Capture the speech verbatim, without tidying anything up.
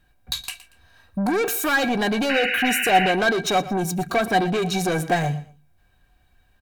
Good Friday na the day wey Christian dem no dey chop meat because na the day Jesus die.